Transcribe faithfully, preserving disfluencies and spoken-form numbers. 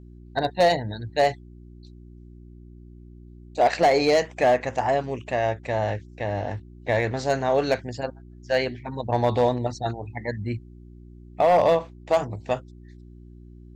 انا فاهم انا فاهم كأخلاقيات ك... كتعامل ك... ك... ك... ك مثلا هقول لك مثال زي محمد رمضان مثلا والحاجات دي. اه اه فاهمك فاهم.